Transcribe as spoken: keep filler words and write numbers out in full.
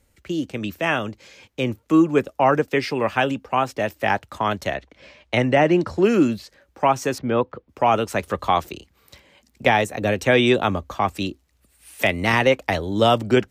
P can be found in food with artificial or highly processed fat content. And that includes processed milk products like for coffee. Guys, I got to tell you, I'm a coffee fanatic. I love good